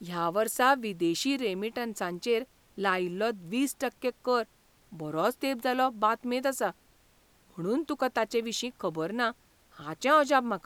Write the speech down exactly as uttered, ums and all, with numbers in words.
ह्या वर्सा विदेशी रेमिटन्सांचेर लायिल्लो वीस टक्के कर बरोच तेंप जालो बातमेंत आसा, म्हुणून तुका ताचे विशीं खबर ना हाचें अजाप म्हाका.